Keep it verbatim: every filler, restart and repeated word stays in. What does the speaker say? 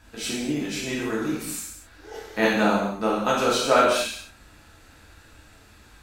that she needed. She needed relief. And uh, the unjust judge